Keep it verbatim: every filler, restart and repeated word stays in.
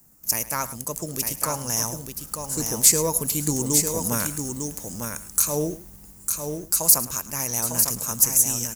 สายตาผมก็พุ่งไปที่กล้องแล้วคือผมเชื่อว่าคนที่ดูรูปผมอะเขาเขาเขาสัมผัสได้แล้วนะถึงความเซ็กซี่